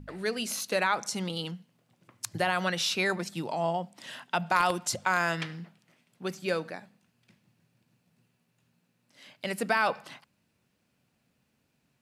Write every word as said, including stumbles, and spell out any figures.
really stood out to me that I want to share with you all about um, with yoga. And it's about